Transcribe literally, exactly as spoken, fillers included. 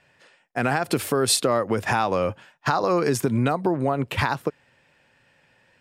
And I have to first start with Hallow. Hallow is the number one Catholic